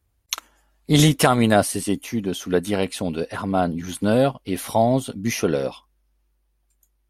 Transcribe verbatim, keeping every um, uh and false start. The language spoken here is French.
Il y termina ses études sous la direction de Hermann Usner et Franz Bücheler.